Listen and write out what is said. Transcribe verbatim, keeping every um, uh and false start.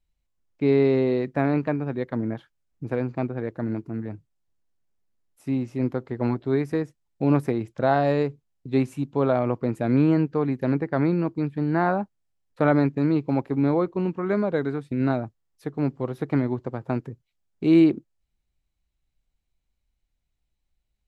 que también me encanta salir a caminar. Me sale- me encanta salir a caminar también. Sí, siento que como tú dices, uno se distrae, yo disipo la- los pensamientos, literalmente camino, no pienso en nada, solamente en mí, como que me voy con un problema, regreso sin nada. Eso es como por eso es que me gusta bastante. Y